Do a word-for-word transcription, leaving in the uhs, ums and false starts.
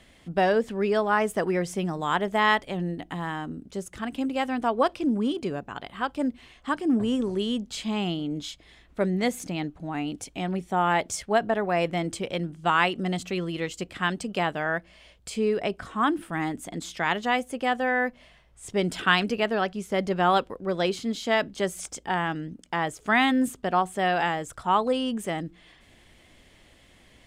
both realized that we were seeing a lot of that, and um, just kind of came together and thought, what can we do about it? How can how can we lead change from this standpoint? And we thought, what better way than to invite ministry leaders to come together to a conference and strategize together, spend time together, like you said, develop relationship just um, as friends, but also as colleagues. And